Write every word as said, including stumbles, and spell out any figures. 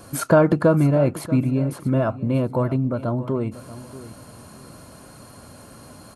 lens cart का मेरा experience मैं अपने अकॉर्डिंग बताऊं तो एक